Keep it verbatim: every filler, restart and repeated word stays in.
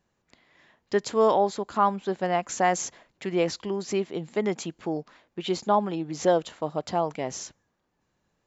The tour also comes with an access to the exclusive infinity pool which is normally reserved for hotel guests.